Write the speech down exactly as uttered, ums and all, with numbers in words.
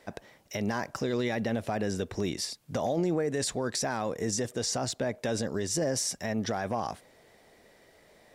and not clearly identified as the police. The only way this works out is if the suspect doesn't resist and drive off.